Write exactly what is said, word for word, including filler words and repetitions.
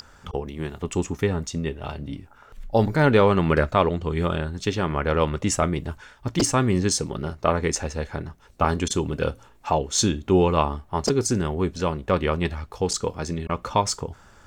头里面、啊、都做出非常经典的案例。哦、我们刚才聊完了我们两大龙头以后，那接下来我们来聊聊我们第三名、啊啊、第三名是什么呢？大家可以猜猜看、啊、答案就是我们的好事多啦、啊、这个字呢，我也不知道你到底要念它 Costco 还是念它 Costco。